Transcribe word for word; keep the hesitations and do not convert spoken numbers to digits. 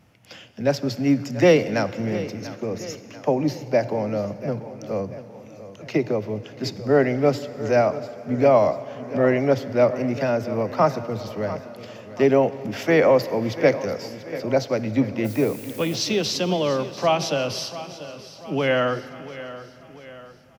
And that's what's needed today in our communities, because the police is back on uh, you know, uh, a kick of uh, just murdering us without regard, murdering us without any kinds of uh, consequences, right? They don't fear us or respect us. So that's why they do what they do. Well, you see a similar process where